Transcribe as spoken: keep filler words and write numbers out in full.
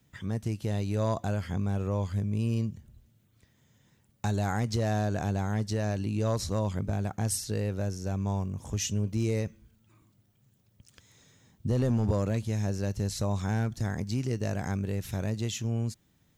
رحمتك يا أرحم الراحمين العجل العجل یا صاحب العصر و الزمان. خوشنودی دل مبارک حضرت صاحب، تعجیل در امر فرجشون.